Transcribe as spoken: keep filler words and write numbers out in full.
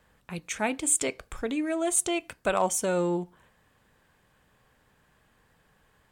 I tried to stick pretty realistic, but also